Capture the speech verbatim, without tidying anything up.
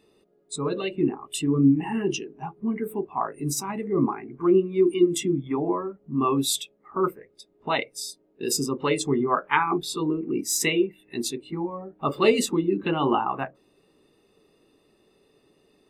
So I'd like you now to imagine that wonderful part inside of your mind bringing you into your most perfect place. This is a place where you are absolutely safe and secure, a place where you can allow that